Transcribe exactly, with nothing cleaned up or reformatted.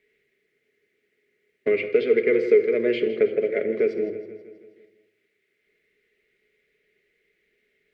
انا ما شفتهاش قبل كده بس لو كده ماشي ممكن اتفرج على ممكن اسمعها.